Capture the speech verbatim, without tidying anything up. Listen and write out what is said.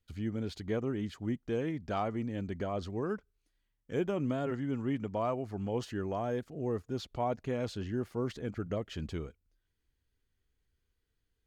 a few minutes together each weekday, diving into God's Word. It doesn't matter if you've been reading the Bible for most of your life or if this podcast is your first introduction to it.